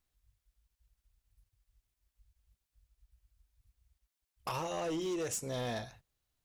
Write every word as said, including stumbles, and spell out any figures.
ああ、いいですね。